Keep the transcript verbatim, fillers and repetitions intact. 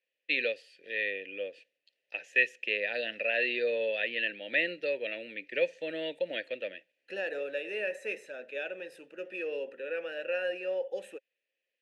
Sí, los, eh, los haces que hagan radio ahí en el momento, con algún micrófono. ¿Cómo es? Contame. Claro, la idea es esa, que armen su propio programa de radio o su